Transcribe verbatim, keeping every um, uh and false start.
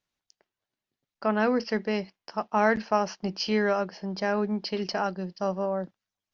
Gan amhras ar bith, tá ardmheas na tíre agus an domhain tuilte agaibh dá bharr.